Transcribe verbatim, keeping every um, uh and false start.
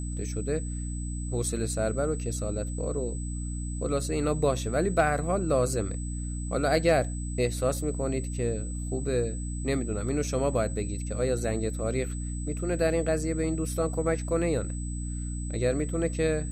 شده حوصله سربر و کسالت بار و خلاصه اینا باشه، ولی به هر حال لازمه. حالا اگر احساس میکنید که خوبه، نمیدونم، اینو شما باید بگید که آیا زنگ تاریخ میتونه در این قضیه به این دوستان کمک کنه یا نه. اگر میتونه که